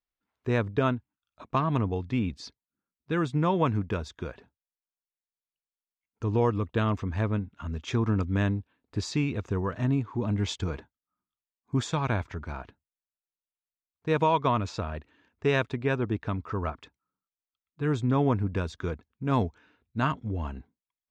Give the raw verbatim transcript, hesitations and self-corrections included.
They have done abominable deeds. There is no one who does good." The Lord looked down from heaven on the children of men to see if there were any who understood, who sought after God. They have all gone aside. They have together become corrupt. There is no one who does good, no, not one.